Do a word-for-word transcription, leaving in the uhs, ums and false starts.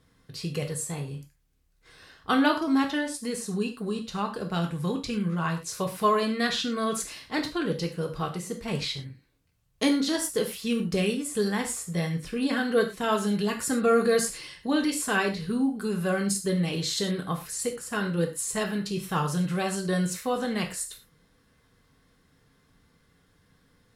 but he get a say. On local matters this week we talk about voting rights for foreign nationals and political participation. In just a few days, less than three hundred thousand Luxembourgers will decide who governs the nation of six hundred seventy thousand residents for the next